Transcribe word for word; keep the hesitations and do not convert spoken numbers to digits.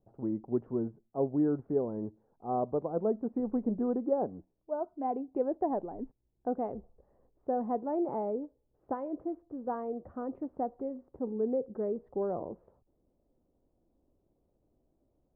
week, which was a weird feeling. Uh, but I'd like to see if we can do it again. Well, Maddie, give us the headlines. Okay, so headline A, scientists design contraceptives to limit gray squirrels.